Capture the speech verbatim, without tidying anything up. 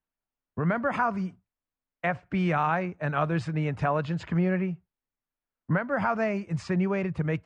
Remember how the F B I and others in the intelligence community, remember how they insinuated to make